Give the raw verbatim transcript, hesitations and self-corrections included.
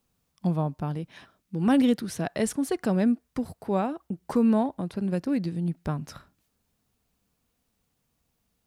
On va en parler. Bon, malgré tout ça, est-ce qu'on sait quand même pourquoi ou comment Antoine Watteau est devenu peintre ?